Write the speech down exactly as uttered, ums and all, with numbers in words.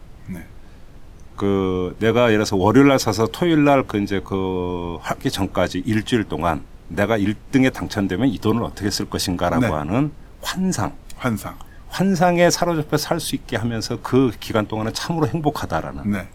네. 그 내가 예를 들어서 월요일 날 사서 토요일 날 그 이제 그 하기 전까지 일주일 동안 내가 일 등에 당첨되면 이 돈을 어떻게 쓸 것인가라고 네. 하는 환상. 환상. 환상에 사로잡혀 살 수 있게 하면서 그 기간 동안은 참으로 행복하다라는. 네.